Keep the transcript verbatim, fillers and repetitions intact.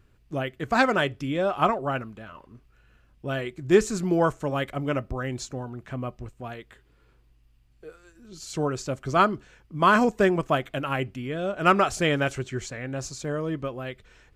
like, if I have an idea, I don't write them down. Like, this is more for, like, I'm going to brainstorm and come up with, like, uh, sort of stuff. Because I'm, my whole thing with, like, an idea, and I'm not saying that's what you're saying necessarily, but, like,